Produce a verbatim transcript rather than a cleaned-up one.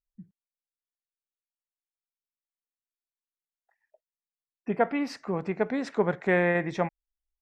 Ti capisco, ti capisco perché diciamo